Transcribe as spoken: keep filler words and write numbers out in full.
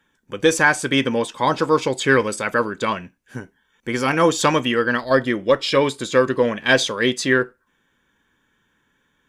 But this has to be the most controversial tier list I've ever done. Because I know some of you are going to argue what shows deserve to go in S or A tier.